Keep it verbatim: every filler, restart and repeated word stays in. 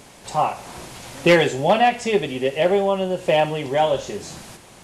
taught. There is one activity that everyone in the family relishes.